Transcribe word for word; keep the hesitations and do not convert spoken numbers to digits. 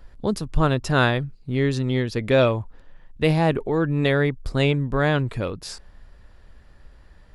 Once upon a time, years and years ago, they had ordinary plain brown coats.